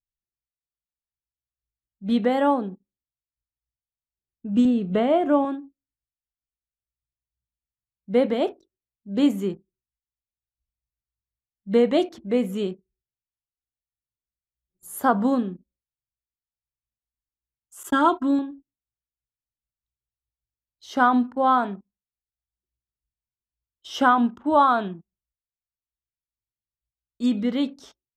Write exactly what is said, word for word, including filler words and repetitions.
biberon, biberon. Bebek bezi, bebek bezi. Sabun, sabun. Şampuan, şampuan. İbrik,